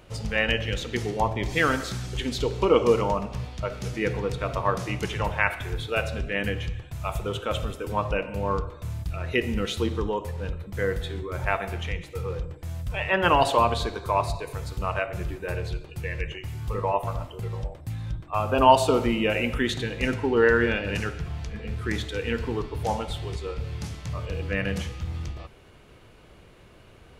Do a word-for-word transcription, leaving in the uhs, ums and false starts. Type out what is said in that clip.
advantage. You know, some people want the appearance, but you can still put a hood on a, a vehicle that's got the heartbeat, but you don't have to. So that's an advantage uh, for those customers that want that more uh, hidden or sleeper look than compared to uh, having to change the hood. And then also, obviously, the cost difference of not having to do that is an advantage. You can put it off or not do it at all. Uh, then also the uh, increased intercooler area and inter increased uh, intercooler performance was a, uh, an advantage.